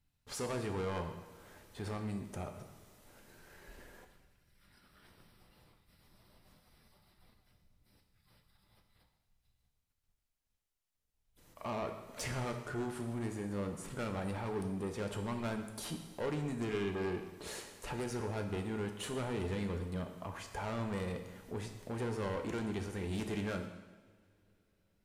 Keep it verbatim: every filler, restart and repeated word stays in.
없어가지고요. 죄송합니다. 아, 제가 그 부분에 대해서 생각을 많이 하고 있는데, 제가 조만간 키, 어린이들을 타겟으로 한 메뉴를 추가할 예정이거든요. 아, 혹시 다음에 오시, 오셔서 이런 일이 있어서 얘기 드리면